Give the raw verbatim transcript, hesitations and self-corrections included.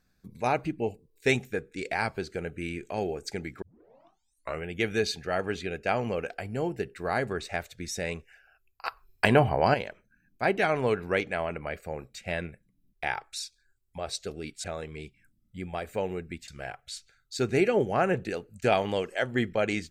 A lot of people think that the app is going to be, oh, it's going to be great. I'm going to give this and drivers are going to download it. I know that drivers have to be saying, I know how I am. If I downloaded right now onto my phone ten apps, must delete, telling me you my phone would be some apps. So they don't want to d- download everybody's